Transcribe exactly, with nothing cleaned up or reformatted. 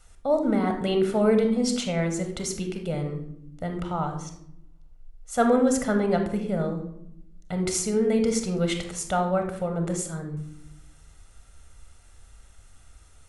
Old Matt leaned forward in his chair as if to speak again, then paused. Someone was coming up the hill, and soon they distinguished the stalwart form of the sun.